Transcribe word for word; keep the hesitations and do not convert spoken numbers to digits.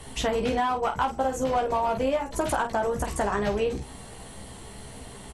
مشاهدينا، وأبرز المواضيع تتأطر تحت العناوين: